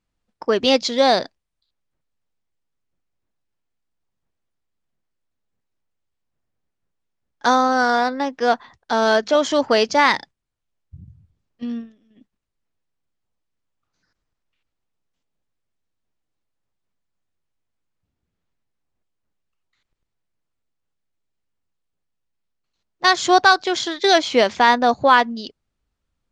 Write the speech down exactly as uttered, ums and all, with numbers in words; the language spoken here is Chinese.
鬼灭之刃。呃，那个呃，咒术回战。嗯，那说到就是热血番的话，你